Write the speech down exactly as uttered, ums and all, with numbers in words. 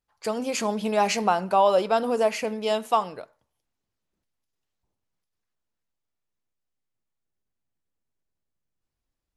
整体使用频率还是蛮高的，一般都会在身边放着。